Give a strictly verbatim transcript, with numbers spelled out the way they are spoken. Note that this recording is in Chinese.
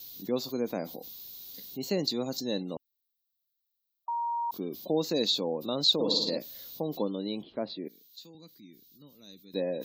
秒速で逮捕。にせんじゅうはちねんの厚生省南昌市で香港の人気歌手張学友のライブで